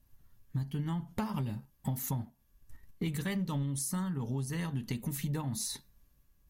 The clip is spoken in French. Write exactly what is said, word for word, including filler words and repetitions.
Maintenant parle, enfant, égrène dans mon sein le rosaire de tes confidences.